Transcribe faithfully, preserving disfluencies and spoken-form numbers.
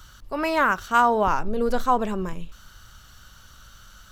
ก็ไม่อยากเข้าอ่ะไม่รู้จะเข้าไปทำไม